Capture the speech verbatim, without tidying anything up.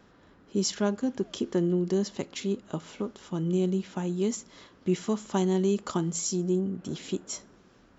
he struggled to keep the noodles factory afloat for nearly five years before finally conceding defeat